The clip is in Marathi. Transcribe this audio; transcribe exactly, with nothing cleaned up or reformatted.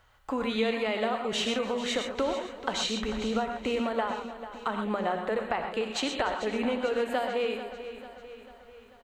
कुरिअर यायला उशीर होऊ शकतो अशी भीती वाटते मला, आणि मला तर पॅकेजची तातडीने गरज आहे.